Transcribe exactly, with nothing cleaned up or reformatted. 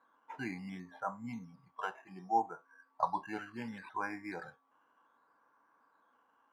Отцы имели сомнения и просили Бога об утверждении своей веры.